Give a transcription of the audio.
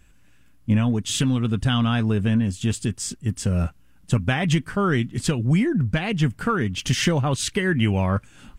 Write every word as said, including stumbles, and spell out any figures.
you know, which similar to the town I live in is just it's it's a it's a badge of courage. It's a weird badge of courage to show how scared you are